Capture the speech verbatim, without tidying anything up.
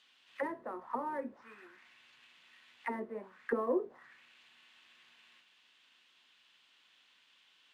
That's a hard G. As in goat.